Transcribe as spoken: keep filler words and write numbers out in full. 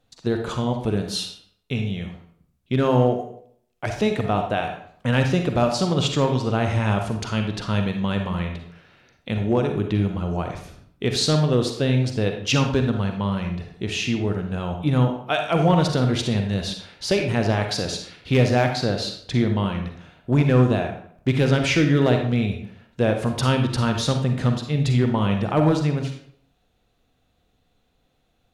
their confidence in you. You know, I think about that, and I think about some of the struggles that I have from time to time in my mind and what it would do to my wife. If some of those things that jump into my mind, if she were to know, you know, I, I want us to understand this. Satan has access. He has access to your mind. We know that because I'm sure you're like me, that from time to time something comes into your mind. I wasn't even